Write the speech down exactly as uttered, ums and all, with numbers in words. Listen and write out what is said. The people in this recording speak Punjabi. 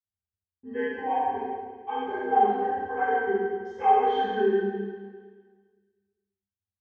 ਮੈਨੂੰ ਆਪਣੇ ਅੰਡਰ ਗ੍ਰੈਜੂਏਟ ਪੜ੍ਹਾਈ ਲਈ ਸਕਾਲਰਸ਼ਿਪ ਦੇਣੀ